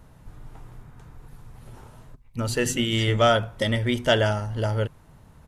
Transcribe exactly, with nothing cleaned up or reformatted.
No sé si va, tenés vista la- las versiones.